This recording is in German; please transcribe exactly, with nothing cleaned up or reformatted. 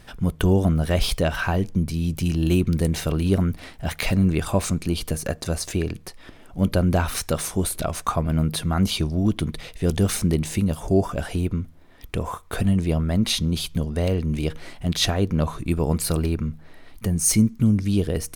Motorenrechte erhalten, die die Lebenden verlieren, erkennen wir hoffentlich, dass etwas fehlt. Und dann darf der Frust aufkommen und manche Wut und wir dürfen den Finger hoch erheben. Doch können wir Menschen nicht nur wählen, wir entscheiden auch über unser Leben. Denn sind nun wir es,